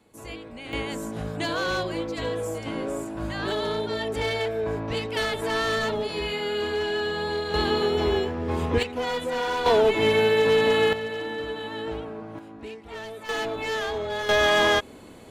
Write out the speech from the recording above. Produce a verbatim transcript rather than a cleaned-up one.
Sickness, no injustice, no more death, because of you, because of you, because of your love.